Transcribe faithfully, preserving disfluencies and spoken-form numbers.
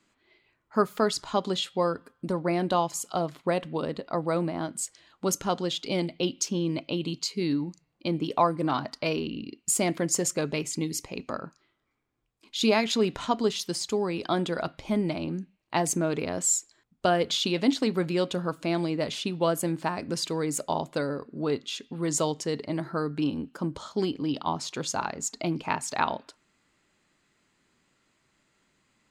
Her first published work, The Randolphs of Redwood, a Romance, was published in eighteen eighty-two in the Argonaut, a San Francisco-based newspaper. She actually published the story under a pen name, Asmodeus, but she eventually revealed to her family that she was in fact the story's author, which resulted in her being completely ostracized and cast out.